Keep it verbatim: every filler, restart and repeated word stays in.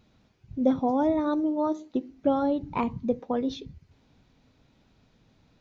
The whole army was deployed at the Polish